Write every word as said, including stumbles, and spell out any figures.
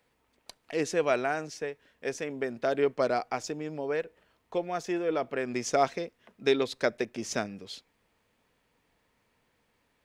ese balance, ese inventario para asimismo ver cómo ha sido el aprendizaje de los catequizandos.